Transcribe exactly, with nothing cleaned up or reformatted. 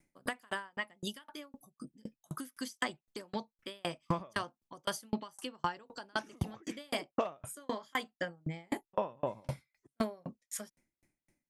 だからなんか苦手を克克服したいって思って、じゃあ私もバスケ部入ろうかなって気持ちでそう入ったのね。そうそし